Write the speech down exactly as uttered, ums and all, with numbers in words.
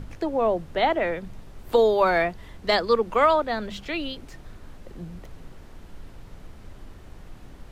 the world better for that little girl down the street.